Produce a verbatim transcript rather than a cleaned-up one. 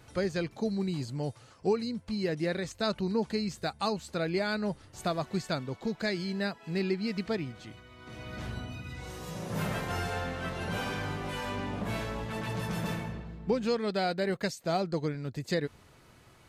paese al comunismo. Olimpiadi, arrestato un hockeyista australiano, stava acquistando cocaina nelle vie di Parigi. Buongiorno da Dario Castaldo con il notiziario.